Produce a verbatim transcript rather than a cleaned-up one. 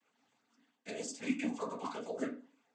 It is taken from the Book of Luke.